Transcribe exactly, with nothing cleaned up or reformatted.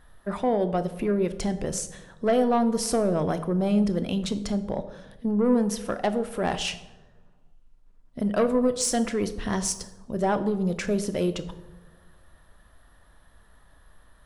Their hull, by the fury of tempests, lay along the soil like remains of an ancient temple, in ruins forever fresh, and over which centuries passed without leaving a trace of age upon.